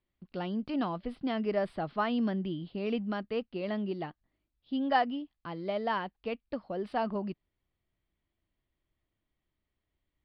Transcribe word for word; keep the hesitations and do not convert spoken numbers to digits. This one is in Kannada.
ಕ್ಲೈಂಟಿನ್ ಆಫೀಸ್ನ್ಯಾಗಿರ ಸಫಾಯಿ ಮಂದಿ ಹೇಳಿದ್ ಮಾತೇ ಕೇಳಂಗಿಲ್ಲಾ ಹಿಂಗಾಗಿ ಅಲ್ಲೆಲ್ಲಾ ಕೆಟ್ಟ್ ಹೊಲಸಾಗ್ಹೋಗಿತ್ತು.